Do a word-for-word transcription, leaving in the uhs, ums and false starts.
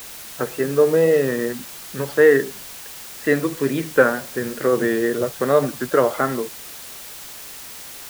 haciéndome, no sé, siendo turista dentro de la zona donde estoy trabajando.